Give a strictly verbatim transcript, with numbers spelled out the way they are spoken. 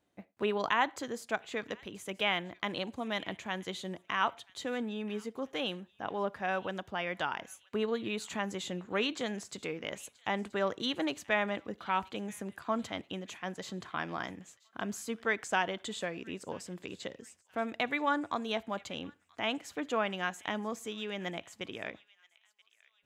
We will add to the structure of the piece again and implement a transition out to a new musical theme that will occur when the player dies. We will use transition regions to do this, and we'll even experiment with crafting some content in the transition timelines. I'm super excited to show you these awesome features. From everyone on the F mod team, thanks for joining us, and we'll see you in the next video.